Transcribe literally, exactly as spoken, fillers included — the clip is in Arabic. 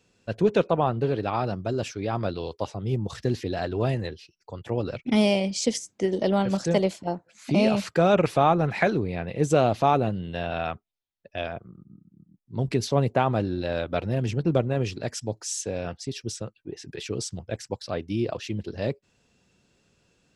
تويتر طبعا دغري العالم بلشوا يعملوا تصاميم مختلفة لألوان الكنترولر. ايه شفت الألوان المختلفة، في ايه. أفكار فعلا حلوة يعني. إذا فعلا ممكن سوني تعمل برنامج مثل برنامج الأكس بوكس، نسيت شو بس شو اسمه، الأكس بوكس اي دي أو شيء مثل هيك،